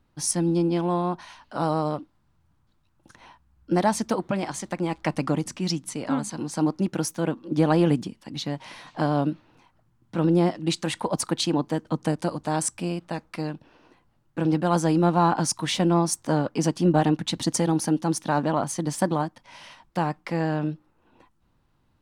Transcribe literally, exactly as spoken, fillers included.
se měnilo... Uh, Nedá se to úplně asi tak nějak kategoricky říci, hmm. ale sam, samotný prostor dělají lidi. Takže uh, pro mě, když trošku odskočím od, té, od této otázky, tak uh, pro mě byla zajímavá zkušenost uh, i za tím barem, protože přece jenom jsem tam strávila asi deset let, tak uh,